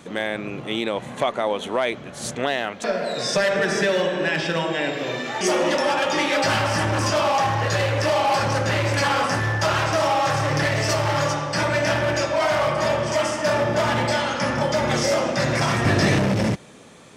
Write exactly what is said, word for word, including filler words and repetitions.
Man, and, you know, fuck, I was right. It slammed. Cypress Hill National Anthem. So you want to be a rap superstar? The big doors, the big house, five doors, the big stars. Coming up in the world, don't trust nobody. Gotta do what you show.